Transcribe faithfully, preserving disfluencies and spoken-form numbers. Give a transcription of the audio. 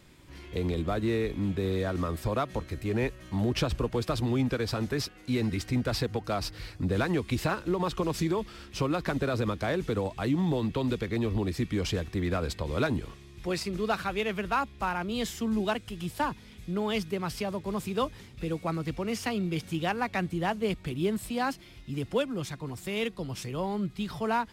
en el Valle de Almanzora, porque tiene muchas propuestas muy interesantes y en distintas épocas del año. Quizá lo más conocido son las canteras de Macael, pero hay un montón de pequeños municipios y actividades todo el año. Pues sin duda, Javier, es verdad, para mí es un lugar que quizá no es demasiado conocido, pero cuando te pones a investigar la cantidad de experiencias y de pueblos a conocer, como Serón, Tíjola